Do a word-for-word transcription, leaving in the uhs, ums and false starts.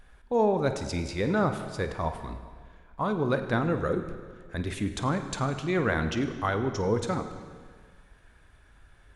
"Oh, that is easy enough," said Halfman. "I will let down a rope, and if you tie it tightly around you, I will draw it up."